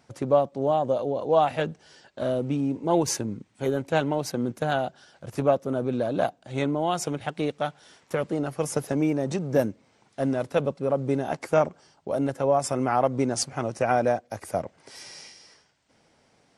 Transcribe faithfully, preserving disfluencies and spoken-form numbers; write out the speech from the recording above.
ارتباط واحد بموسم، فإذا انتهى الموسم انتهى ارتباطنا بالله. لا، هي المواسم الحقيقة تعطينا فرصة ثمينة جدا أن نرتبط بربنا أكثر وأن نتواصل مع ربنا سبحانه وتعالى أكثر.